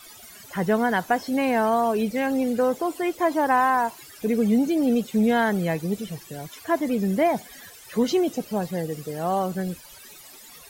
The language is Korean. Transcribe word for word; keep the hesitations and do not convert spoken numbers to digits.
다정한 아빠시네요. 이주영님도 소 스윗하셔라. 그리고 윤지님이 중요한 이야기 해주셨어요. 축하드리는데 조심히 체포하셔야 된대요. 그러니까